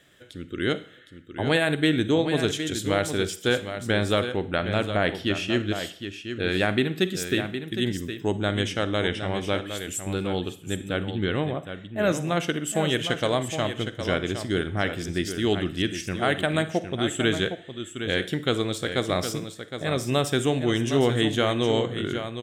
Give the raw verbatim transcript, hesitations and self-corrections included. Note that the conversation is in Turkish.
gibi duruyor. Gibi duruyor. Ama yani belli de olmaz yani açıkçası. Mercedes'te benzer problemler benzer belki yaşayabilir. Belki yaşayabilir. Ee, yani benim tek isteğim, yani benim dediğim tek gibi problem yaşarlar yaşamazlar pist üstünde ne olur ne biter bilmiyorum ama en azından şöyle bir son yarışa kalan bir şampiyonluk mücadelesi görelim. Herkesin de isteği olur diye düşünüyorum. Erkenden kopmadığı sürece kim kazanırsa kazansın en azından sezon boyunca o heyecanı, o